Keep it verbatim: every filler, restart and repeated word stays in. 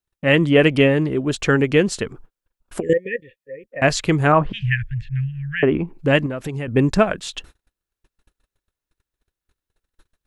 and yet again it was turned against him. For a magistrate asked him how he happened to know already that nothing had been touched.